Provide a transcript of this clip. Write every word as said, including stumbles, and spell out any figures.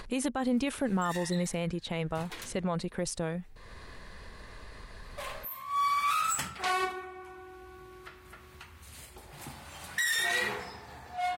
These are but indifferent marbles in this antechamber, said Monte Cristo.